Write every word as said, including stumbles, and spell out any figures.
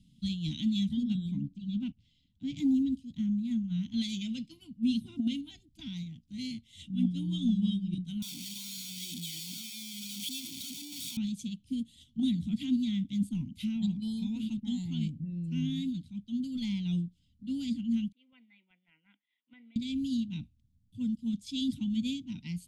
อะไรอย่างเงี้ยอันเนี้ยคือแบบของจริงแล้วแบบเอ้ยอันนี้มันคืออาร์มหรือยังวะอะไรอย่างเงี้ยมันก็แบบมีความไม่มั่นใจอ่ะเต้มันก็เวิงเวิงอยู่ตลอดเวลาอะไรอย่างเงี้ยพี่เขาก็ต้องมาคอยเช็คคือเหมือนเขาทำงานเป็นสองเท่าเพราะว่าเขาต้องคอยใช่เหมือนเขาต้องดูแลเราด้วยทั้งๆที่วันในวันนั้นอ่ะมันไม่ได้มีแบบคนโคชชิ่งเขาไม่ได้แบบแอส